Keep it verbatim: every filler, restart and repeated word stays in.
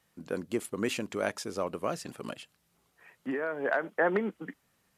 and give permission to access our device information. Yeah, I, I mean,